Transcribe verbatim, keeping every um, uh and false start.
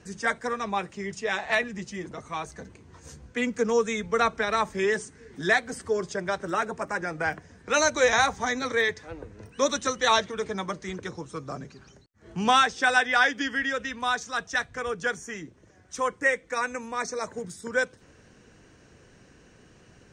Check करो ना market च एज दी चीज का खास करके पिंक नोजी बड़ा प्यारा फेस लैग स्कोर चंगा तो लग पता जाता है। राणा कोई है फाइनल रेट दो तो चलते आज के वीडियो के नंबर तीन के खूबसूरत दाने की माशाल्लाह जी। आज दी वीडियो दी माशाल्लाह चेक करो जर्सी छोटे कान माशाल्लाह खूबसूरत